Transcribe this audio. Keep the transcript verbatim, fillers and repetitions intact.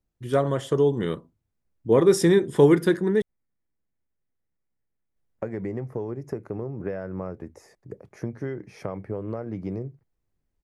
güzel maçlar olmuyor. Bu arada senin favori takımın ne? Aga benim favori takımım Real Madrid. Ya çünkü Şampiyonlar Ligi'nin